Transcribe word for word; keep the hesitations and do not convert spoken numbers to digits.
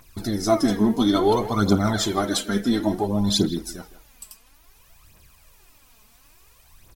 Utilizzate il gruppo di lavoro per ragionare sui vari aspetti che compongono il servizio.